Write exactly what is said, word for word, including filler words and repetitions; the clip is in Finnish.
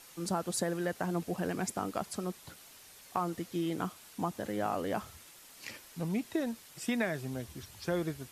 on saatu selville, että hän on puhelimestaan katsonut anti-Kiina-materiaalia. No miten sinä esimerkiksi, kun sä yrität